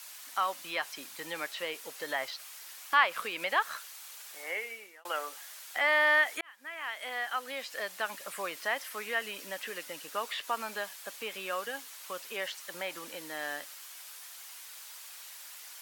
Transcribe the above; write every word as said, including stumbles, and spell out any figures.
Oh, Beati, de nummer twee op de lijst. Hi, goedemiddag. Hey, hallo. Uh, ja, nou ja, uh, allereerst uh, dank voor je tijd. Voor jullie natuurlijk denk ik ook spannende uh, periode. Voor het eerst uh, meedoen in... Uh,